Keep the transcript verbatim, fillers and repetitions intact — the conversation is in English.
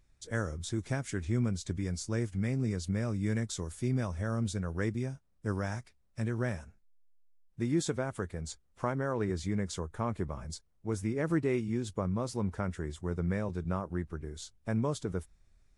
Arabs who captured humans to be enslaved mainly as male eunuchs or female harems in Arabia, Iraq, and Iran. The use of Africans, primarily as eunuchs or concubines, was the everyday use by Muslim countries where the male did not reproduce, and most of the